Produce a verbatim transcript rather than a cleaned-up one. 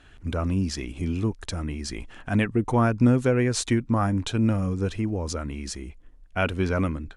And uneasy, he looked uneasy, and it required no very astute mind to know that he was uneasy, out of his element,